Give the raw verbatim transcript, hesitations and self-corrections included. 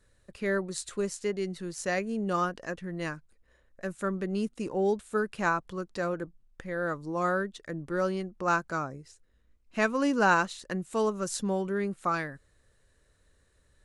Her hair was twisted into a sagging knot at her neck, and from beneath the old fur cap looked out a pair of large and brilliant black eyes, heavily lashed and full of a smoldering fire.